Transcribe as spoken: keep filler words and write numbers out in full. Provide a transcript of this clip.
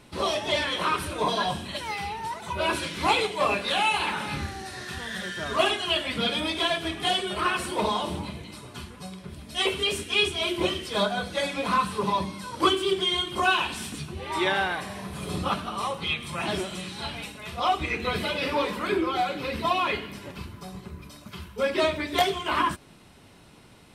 Put down in hospital hall. That's a great one, yeah. Right then, everybody, we go with David Hasselhoff. If this is a picture of David Hasselhoff, would you be impressed? Yeah. I'll be impressed. I'll be impressed. I'll be all the way through. Right, okay, fine. We're going with David Hasselhoff.